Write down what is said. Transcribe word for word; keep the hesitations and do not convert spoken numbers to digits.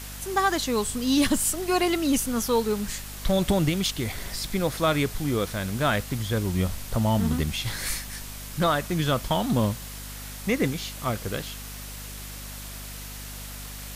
Daha da şey olsun, iyi yazsın, görelim iyisi nasıl oluyormuş. Tonton demiş ki spin-off'lar yapılıyor efendim, gayet de güzel oluyor. Tamam mı Hı-hı. demiş. Gayet de güzel, tamam mı? Ne demiş arkadaş?